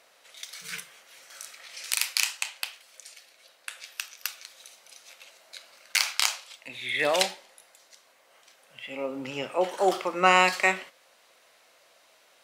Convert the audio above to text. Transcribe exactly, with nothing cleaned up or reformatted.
Zo. Dan zullen we hem hier ook openmaken.